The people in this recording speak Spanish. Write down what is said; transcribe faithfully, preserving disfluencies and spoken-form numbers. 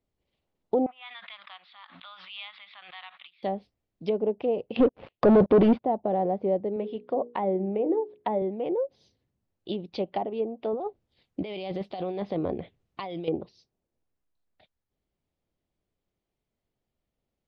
Un día no te alcanza, dos días es andar a prisas. Yo creo que como turista para la Ciudad de México, al menos, al menos, y checar bien todo, deberías de estar una semana, al menos.